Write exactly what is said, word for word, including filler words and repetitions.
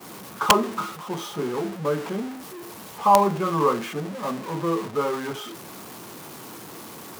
coke for seal making, power generation and other various